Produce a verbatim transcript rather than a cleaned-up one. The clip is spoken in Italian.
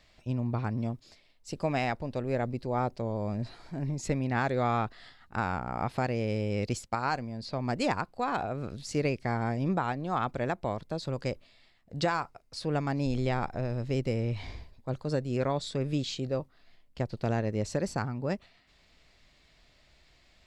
in un bagno. Siccome appunto lui era abituato in seminario a, a, a fare risparmio, insomma, di acqua, si reca in bagno, apre la porta, solo che già sulla maniglia eh, vede qualcosa di rosso e viscido che ha tutta l'aria di essere sangue.